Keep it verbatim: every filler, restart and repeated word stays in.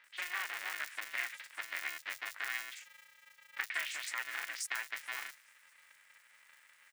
He had a wonderful gift for giving people courage. I think you should have noticed that before.